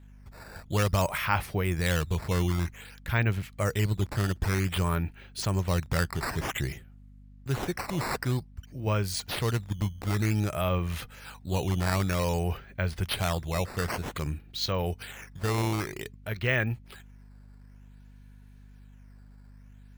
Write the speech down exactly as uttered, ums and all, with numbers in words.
we're about halfway there before we kind of are able to turn a page on some of our darkest history. The sixties scoop was sort of the beginning of what we now know as the child welfare system. So they, again,